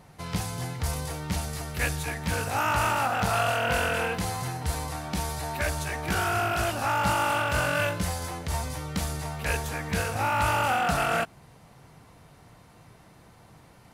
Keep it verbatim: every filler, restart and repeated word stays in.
Catch a good high. Catch a good high. Catch a good high.